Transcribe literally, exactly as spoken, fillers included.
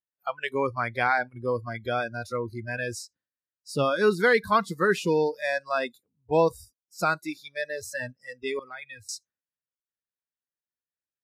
I'm going to go with my guy. I'm going to go with my gut, and that's Raul Jimenez. So it was very controversial, and like both Santi Jimenez and, and Diego Lainez